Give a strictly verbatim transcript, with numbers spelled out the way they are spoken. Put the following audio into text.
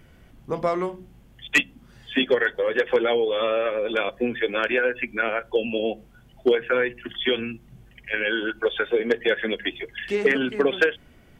Don Pablo. Sí, sí, correcto. Ella fue la abogada, la funcionaria designada como jueza de instrucción en el proceso de investigación de oficio. El proceso